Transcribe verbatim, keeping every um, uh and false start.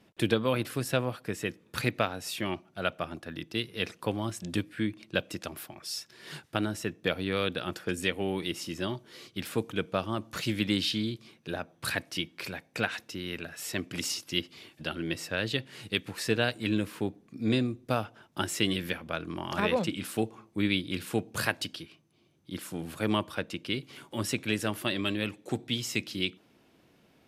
Tout d'abord, il faut savoir que cette préparation à la parentalité, elle commence depuis la petite enfance. Pendant cette période entre zéro et six ans, il faut que le parent privilégie la pratique, la clarté, la simplicité dans le message. Et pour cela, il ne faut même pas enseigner verbalement. En ah réalité, bon? il faut, oui, oui, il faut pratiquer. Il faut vraiment pratiquer. On sait que les enfants, Emmanuel, copient ce qui est